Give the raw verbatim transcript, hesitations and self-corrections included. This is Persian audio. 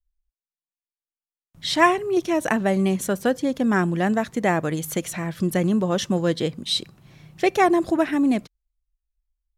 شرم یکی از اولین احساساتیه که معمولاً وقتی درباره سکس حرف میزنیم باهاش مواجه میشیم. فکر کردم خوبه همین ابتدا